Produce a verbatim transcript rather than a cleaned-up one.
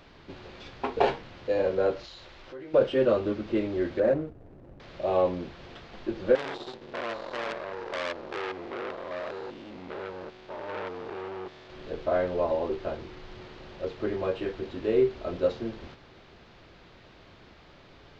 And that's pretty much it on lubricating your gun. Um, it's very and firing well all the time. That's pretty much it for today. I'm Dustin.